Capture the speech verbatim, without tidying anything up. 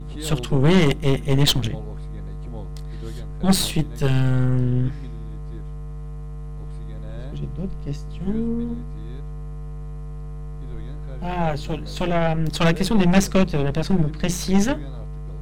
se retrouver et, et, et d'échanger. Ensuite, euh, j'ai d'autres questions. Ah, sur, sur, la, sur la question des mascottes, la personne me précise